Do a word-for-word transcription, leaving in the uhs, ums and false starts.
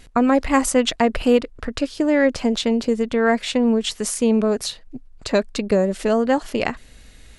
On my passage, I paid particular attention to the direction which the steamboats took to go to Philadelphia.